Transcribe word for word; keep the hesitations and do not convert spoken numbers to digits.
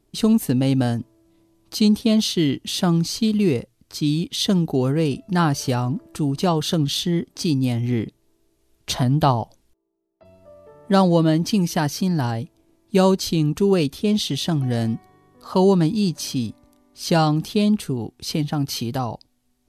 兄姊妹们，今天是圣希略及圣国瑞纳祥主教圣师纪念日。晨祷，让我们静下心来，邀请诸位天使圣人和我们一起向天主献上祈祷。